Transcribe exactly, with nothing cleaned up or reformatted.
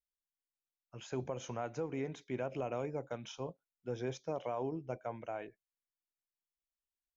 El seu personatge hauria inspirat l'heroi de cançó de gesta Raül de Cambrai.